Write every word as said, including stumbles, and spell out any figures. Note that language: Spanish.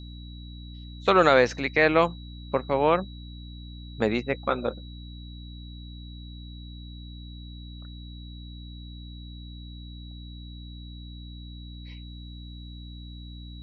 Solo una vez, cliquélo, por favor. Me dice cuándo.